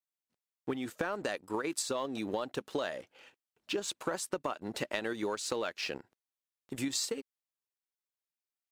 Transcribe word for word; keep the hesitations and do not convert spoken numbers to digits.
When you found that great song you want to play, just press the button to enter your selection. If you save